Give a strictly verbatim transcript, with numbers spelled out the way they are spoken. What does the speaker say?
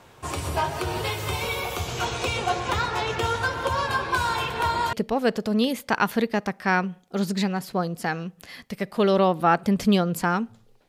Typowe to to nie jest ta Afryka taka rozgrzana słońcem, taka kolorowa, tętniąca,